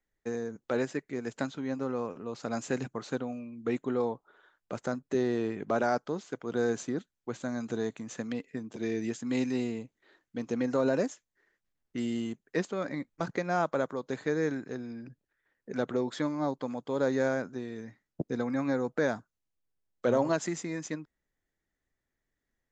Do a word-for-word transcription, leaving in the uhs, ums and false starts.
eh, parece que le están subiendo lo- los aranceles por ser un vehículo bastante barato, se podría decir. Cuestan entre quince mil, entre diez mil y veinte mil dólares. Y esto en- más que nada para proteger el- el- la producción automotora ya de, de la Unión Europea. Pero aún No, así siguen siendo